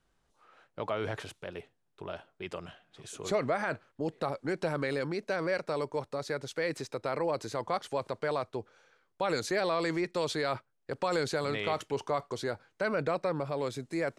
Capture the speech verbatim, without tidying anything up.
joka yhdeksäs peli tulee vitonen. Siis se on vähän, mutta nythän meillä ei ole mitään vertailukohtaa sieltä Sveitsistä tai Ruotsista. Se on kaksi vuotta pelattu. Paljon siellä oli vitosia ja paljon siellä on niin. nyt kaksi plus kakkosia. Tämän datan mä haluaisin tietää.